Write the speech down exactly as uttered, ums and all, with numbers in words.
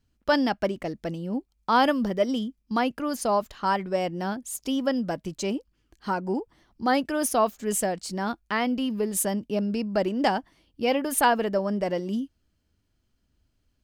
ಉತ್ಪನ್ನ ಪರಿಕಲ್ಪನೆಯು ಆರಂಭದಲ್ಲಿ ಮೈಕ್ರೋಸಾಫ್ಟ್ ಹಾರ್ಡ್ವೇರ್‌ನ ಸ್ಟೀವನ್ ಬಥಿಚೆ ಹಾಗೂ ಮೈಕ್ರೋಸಾಫ್ಟ್ ರಿಸರ್ಚ್‌ನ ಆಂಡಿ ವಿಲ್ಸನ್ ಎಂಬಿಬ್ಬರಿಂದ ಎರಡು ಸಾವಿರದ ಒಂದರಲ್ಲಿ